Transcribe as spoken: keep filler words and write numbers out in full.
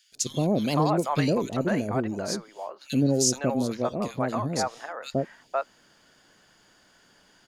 It's a poem, and I looked I mean, him up, I didn't know who he was, and then all of a sudden I was like, "Oh, Calvin Harris." But